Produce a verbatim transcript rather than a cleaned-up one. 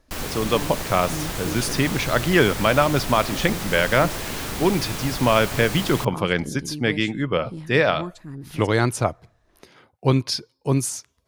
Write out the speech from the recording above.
zu unserem Podcast Systemisch Agil. Mein Name ist Martin Schenkenberger und diesmal per Videokonferenz sitzt mir gegenüber der Florian Zapp. Und uns